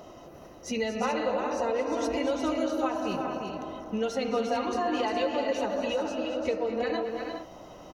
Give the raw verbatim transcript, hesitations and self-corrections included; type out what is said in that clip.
Sin embargo, sabemos que no todo es fácil. Nos encontramos a diario con desafíos que pondrán a